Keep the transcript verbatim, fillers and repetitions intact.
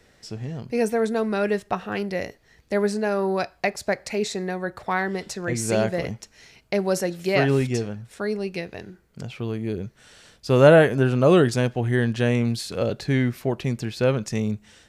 to him. Because there was no motive behind it. There was no expectation, no requirement to receive exactly. it. It was a gift. Freely given. Freely given. That's really good. So that there's another example here in James uh, two, fourteen through seventeen.